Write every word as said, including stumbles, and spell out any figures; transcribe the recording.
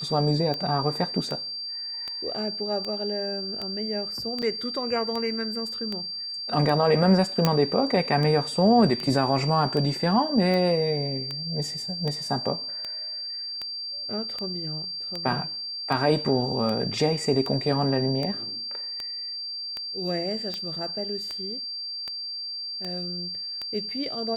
se sont amusés à, à refaire tout ça. Ah, pour avoir le, un meilleur son, mais tout en gardant les mêmes instruments. En gardant les mêmes instruments d'époque, avec un meilleur son, des petits arrangements un peu différents, mais, mais, c'est, mais c'est sympa. Ah, trop bien, trop bien. Par, pareil pour euh, Jace et les Conquérants de la Lumière. Ouais, ça je me rappelle aussi. Euh, et puis, en, dans